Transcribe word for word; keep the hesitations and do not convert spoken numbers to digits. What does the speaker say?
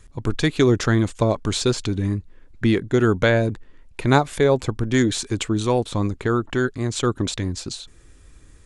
a particular train of thought persisted in, be it good or bad, cannot fail to produce its results on the character and circumstances.